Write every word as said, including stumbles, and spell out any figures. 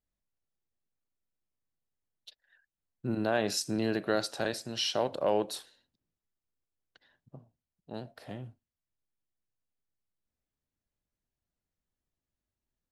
Nice, Neil deGrasse Tyson, Shoutout. Okay.